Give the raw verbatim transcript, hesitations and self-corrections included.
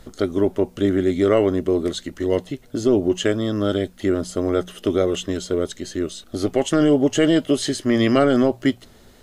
група привилегировани български пилоти за обучение на реактивен самолет в тогавашния Съветски съюз. Започнали обучението си с минимален опит